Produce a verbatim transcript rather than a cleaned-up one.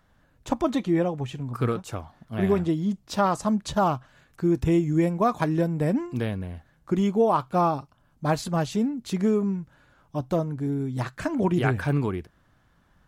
첫 번째 기회라고 보시는 겁니까? 그렇죠. 그리고 네. 이제 이 차, 삼 차 그 대유행과 관련된 네네. 그리고 아까 말씀하신 지금 어떤 그 약한 고리들. 약한 고리들.